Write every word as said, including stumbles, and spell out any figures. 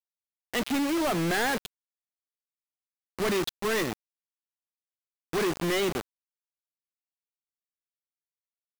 And can you imagine what his friends, what his neighbors,